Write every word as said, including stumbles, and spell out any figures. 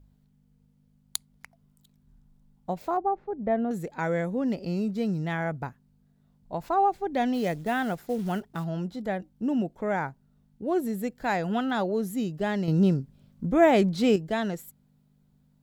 Ɔfaabɔfo da no dze awerɛhow na enyigye nyinaa reba. Ɔfaabɔfo da no yɛ Ghanafo hɔn ahomgyeda no mu kor a wodzi dzi kae hɔn a wodzii Ghana enyim ber a ɛgyee Ghana s…